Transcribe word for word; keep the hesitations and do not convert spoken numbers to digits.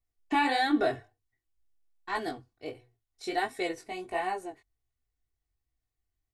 Caramba! Ah, não. É. Tirar férias, ficar em casa.